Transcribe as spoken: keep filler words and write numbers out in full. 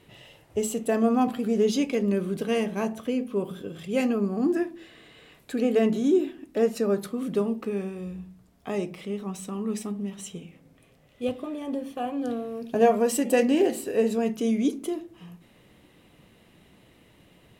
Et c'est un moment privilégié qu'elle ne voudrait rater pour rien au monde. Tous les lundis, elles se retrouvent donc euh, à écrire ensemble au Centre Mercier. Il y a combien de femmes euh, qui... Alors cette année, elles, elles ont été huit.